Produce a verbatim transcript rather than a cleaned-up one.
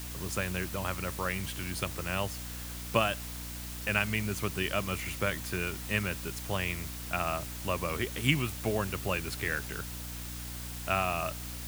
I was saying they don't have enough range to do something else. But, and I mean this with the utmost respect to Emmett that's playing uh, Lobo. He, he was born to play this character. Uh,